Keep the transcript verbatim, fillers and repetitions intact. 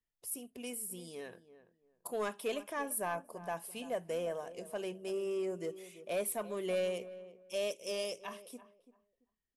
simplesinha, com aquele casaco da filha dela, eu falei, meu Deus, essa mulher é, é arquiteta.